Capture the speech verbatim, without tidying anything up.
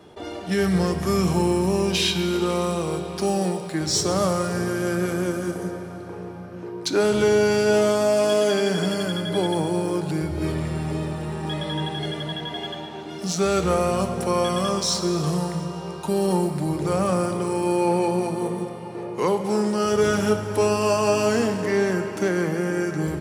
ये मदहोश रातों के साए चले आए हैं बोल बिन, जरा पास हमको बुला लो, अब न रह पाएंगे तेरे